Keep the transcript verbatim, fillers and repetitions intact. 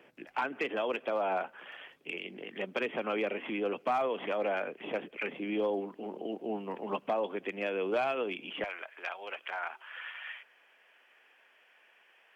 antes la obra estaba, eh, la empresa no había recibido los pagos y ahora ya recibió un, un, un, unos pagos que tenía deudado y, y ya la, la obra está